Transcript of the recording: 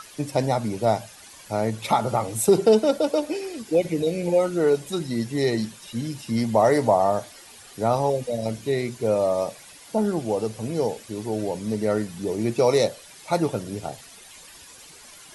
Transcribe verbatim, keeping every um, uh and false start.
去参加比赛，还差着档次。我只能说是自己去骑一骑，玩一玩。然后呢，这个，但是我的朋友，比如说我们那边有一个教练，他就很厉害。